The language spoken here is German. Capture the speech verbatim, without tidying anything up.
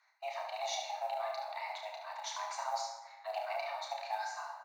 Die evangelische Kirchengemeinde unterhält mit dem Alten Schweizerhaus ein Gemeindehaus mit Kirchsaal.